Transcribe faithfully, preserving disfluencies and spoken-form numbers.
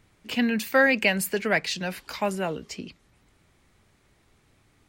can infer against the direction of causality.